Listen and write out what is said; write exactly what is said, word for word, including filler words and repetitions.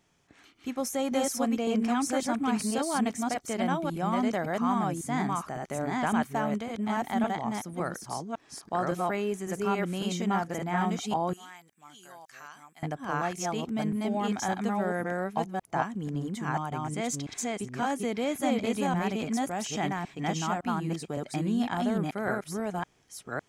People say this when they encounter something so unexpected and beyond their common sense that they're dumbfounded and at a loss of words. While the phrase is a combination of the noun all and the polite statement form of the verb of meaning to not exist, because it is an idiomatic expression, it cannot be used with any other verbs.